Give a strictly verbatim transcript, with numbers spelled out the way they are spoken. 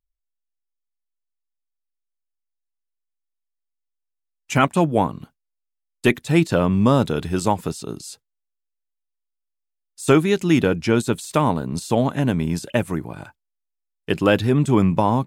Chapter one. Dictator murdered his officers. Soviet leader Joseph Stalin saw enemies everywhere. It led him to embark